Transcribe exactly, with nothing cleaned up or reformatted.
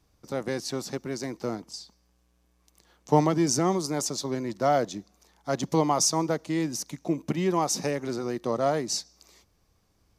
através de seus representantes. Formalizamos nessa solenidade a diplomação daqueles que cumpriram as regras eleitorais